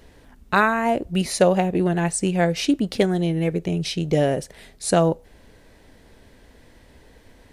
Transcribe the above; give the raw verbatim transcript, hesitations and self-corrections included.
I be so happy when I see her. She be killing it in everything she does. So